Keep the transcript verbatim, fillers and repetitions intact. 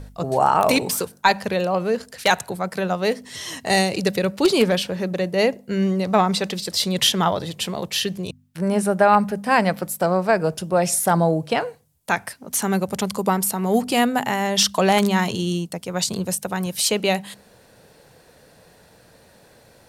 od wow. tipsów akrylowych, kwiatków akrylowych e, i dopiero później weszły hybrydy. Bałam się oczywiście, to się nie trzymało, to się trzymało trzy dni. Nie zadałam pytania podstawowego. Czy byłaś samoukiem? Tak, od samego początku byłam samoukiem, e, szkolenia i takie właśnie inwestowanie w siebie.